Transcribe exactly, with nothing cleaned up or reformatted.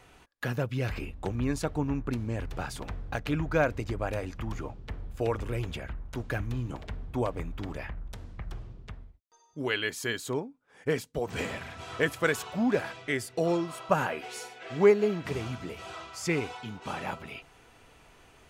Cada viaje comienza con un primer paso. ¿A qué lugar te llevará el tuyo? Ford Ranger, tu camino, tu aventura. ¿Hueles eso? Es poder, es frescura, es Old Spice. Huele increíble, sé imparable.